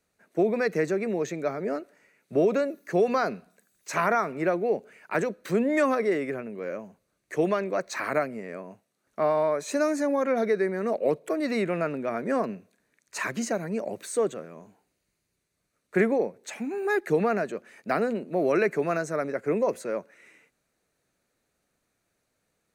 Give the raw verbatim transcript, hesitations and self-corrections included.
복음의 대적이 무엇인가 하면 모든 교만, 자랑이라고 아주 분명하게 얘기를 하는 거예요. 교만과 자랑이에요. 어, 신앙생활을 하게 되면 어떤 일이 일어나는가 하면 자기 자랑이 없어져요. 그리고 정말 교만하죠. 나는 뭐 원래 교만한 사람이다 그런 거 없어요.